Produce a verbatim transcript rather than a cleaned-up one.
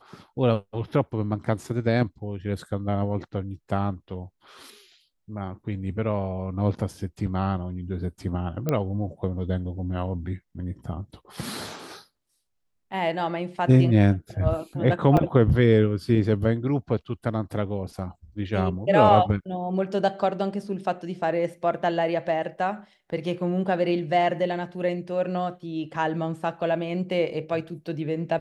Ora purtroppo per mancanza di tempo ci riesco ad andare una volta ogni tanto, ma quindi però una volta a settimana, ogni due settimane, però comunque me lo tengo come hobby ogni tanto. Eh no, ma E infatti niente, sono sono e d'accordo. comunque è vero, sì, se vai in gruppo è tutta un'altra cosa, Sì, diciamo, però però vabbè, sono molto d'accordo anche sul fatto di fare sport all'aria aperta, perché comunque avere il verde, la natura intorno ti calma un sacco la mente e poi tutto diventa